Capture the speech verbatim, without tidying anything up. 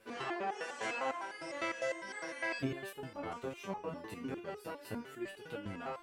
Die ersten Wanderschauen, die übersetzten, flüchteten nach